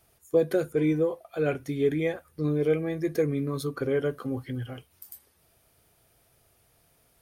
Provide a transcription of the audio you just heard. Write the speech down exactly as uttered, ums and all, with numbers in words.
Fue transferido a la artillería, donde realmente terminó su carrera como general.